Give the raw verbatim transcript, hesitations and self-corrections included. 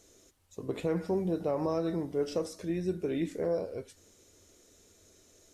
Zur Bekämpfung der damaligen Wirtschaftskrise berief er